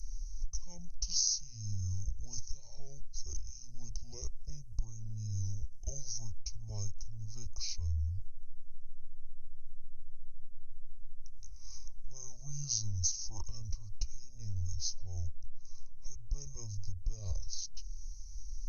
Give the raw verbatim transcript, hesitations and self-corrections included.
come to see you with the hope that you would let me bring you over to my conviction. My reasons for entertaining this hope had been of the best.